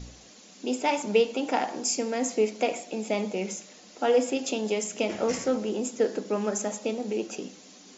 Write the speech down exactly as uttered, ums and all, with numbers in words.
Besides baiting consumers with tax incentives, policy changes can also be instilled to promote sustainability.